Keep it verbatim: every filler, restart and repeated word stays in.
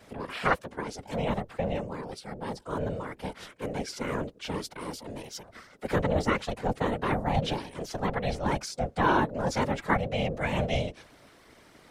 They're at half the price of any other premium wireless earbuds on the market, and they sound just as amazing. The company was actually co-founded by Ray J and celebrities like Snoop Dogg, Melissa Etheridge, Cardi B, Brandy.